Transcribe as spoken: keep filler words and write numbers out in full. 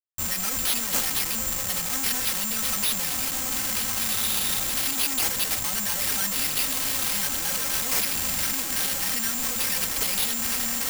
Remote keyless entry and one-touch window functionality. Featuring such as automatic front engine and leather upholstery improve economical transportation